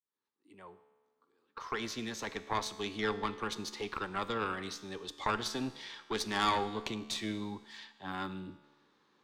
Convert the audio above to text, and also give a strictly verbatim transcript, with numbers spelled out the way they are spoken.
you know, craziness I could possibly hear one person's take or another, or anything that was partisan, was now looking to um,